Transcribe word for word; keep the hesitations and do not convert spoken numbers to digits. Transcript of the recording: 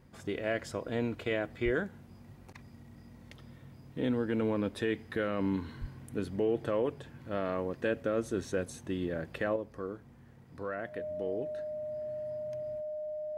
the axle end cap here, and we're going to want to take um, this bolt out. Uh, what that does is that's the uh, caliper bracket bolt.